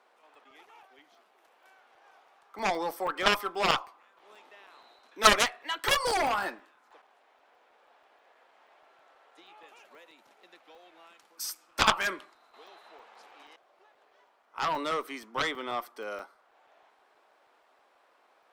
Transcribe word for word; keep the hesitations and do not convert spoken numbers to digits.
Come on, Will Ford, get off your block. No, that, no, come on! Stop him! I don't know if he's brave enough to